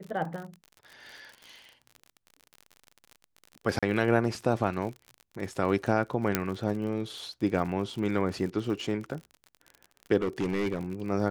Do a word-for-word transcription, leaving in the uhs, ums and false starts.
se trata? Pues hay una gran estafa, ¿no? Está ubicada como en unos años, digamos, mil novecientos ochenta, pero tiene, digamos, unas